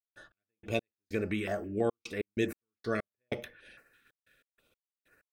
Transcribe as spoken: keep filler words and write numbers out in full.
Penix is going to be at worst a mid-first round pick.